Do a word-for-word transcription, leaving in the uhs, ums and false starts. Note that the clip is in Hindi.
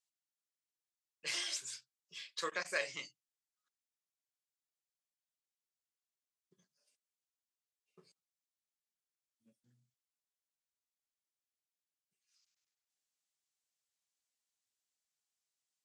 छोटा सा है।